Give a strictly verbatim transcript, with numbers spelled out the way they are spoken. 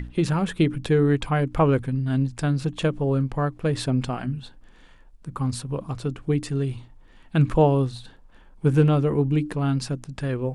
He's housekeeper to a retired publican and attends a chapel in Park Place sometimes, the constable uttered weightily, and paused, with another oblique glance at the table.